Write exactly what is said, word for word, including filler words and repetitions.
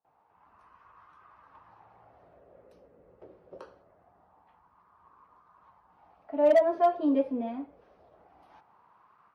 黒色の商品ですね。